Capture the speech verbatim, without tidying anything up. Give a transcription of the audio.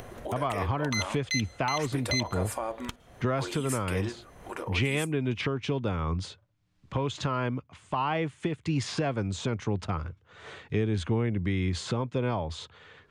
about one hundred fifty thousand people dressed to the nines, jammed into Churchill Downs. Post time, five fifty-seven Central Time. It is going to be something else.